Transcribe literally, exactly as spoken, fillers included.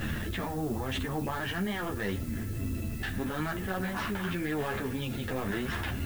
Eu acho que roubaram a janela, velho. Vou dar uma analisada nesse vídeo meu lá que eu vim aqui aquela vez.